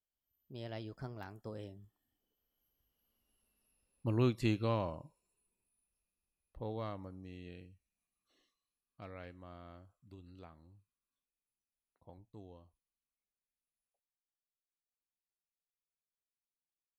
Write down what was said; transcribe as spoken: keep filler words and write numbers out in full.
มีอะไรอยู่ข้างหลังตัวเองมารู้อีกทีก็เพราะว่ามันมีอะไรมาดุลหลังของตัว